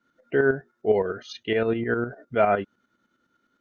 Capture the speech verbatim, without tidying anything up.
or scalar value.